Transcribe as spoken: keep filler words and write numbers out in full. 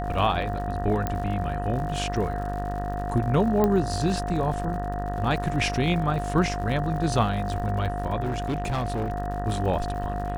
But I, that was born to be my own destroyer, could no more resist the offer than I could restrain my first rambling designs when my father's good counsel was lost upon me.